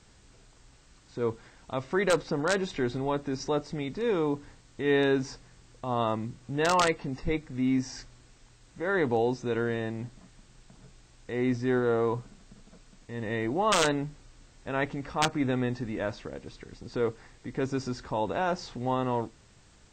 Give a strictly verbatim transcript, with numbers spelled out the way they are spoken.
So I've freed up some registers, and what this lets me do is um, now I can take these variables that are in A zero and A one, and I can copy them into the S registers. And so because this is called S, one, I'll